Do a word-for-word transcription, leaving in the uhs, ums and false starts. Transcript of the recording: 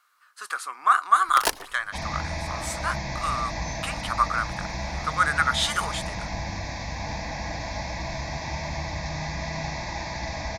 そしたらその マ, ママみたいな人がね、そのスナック兼キャバクラみたいなところでなんか指導してた。